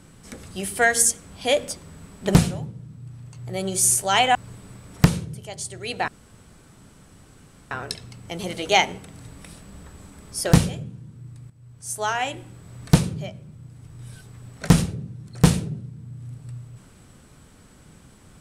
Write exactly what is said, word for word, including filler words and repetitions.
You first hit the middle, and then you slide up to catch the rebound and hit it again. So hit, slide, hit.